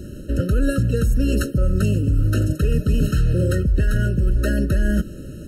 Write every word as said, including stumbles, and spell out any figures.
Don't let you sleep for me, baby. Go down, go down, down.